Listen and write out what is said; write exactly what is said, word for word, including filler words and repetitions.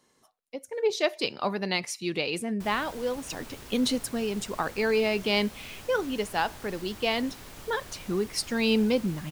It's going to be shifting over the next few days, and that will start to inch its way into our area again. It'll heat us up for the weekend. Not too extreme, mid nineties.